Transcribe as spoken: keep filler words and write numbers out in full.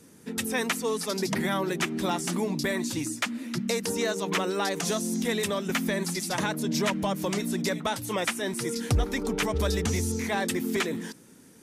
Ten toes on the ground like the classroom benches. Eight years of my life just scaling all the fences. I had to drop out for me to get back to my senses. Nothing could properly describe the feeling.